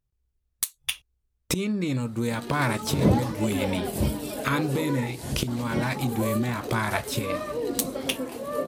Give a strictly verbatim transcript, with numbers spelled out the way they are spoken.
Tin nino dwe apara chel dwe ni. An bene kinywala i dwe me apara chel.